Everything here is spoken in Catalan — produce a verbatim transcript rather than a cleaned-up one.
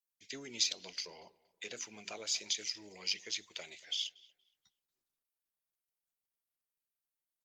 L'objectiu inicial del zoo era fomentar les ciències zoològiques i botàniques.